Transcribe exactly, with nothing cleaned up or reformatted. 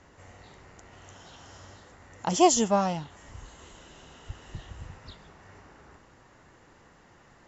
а я живая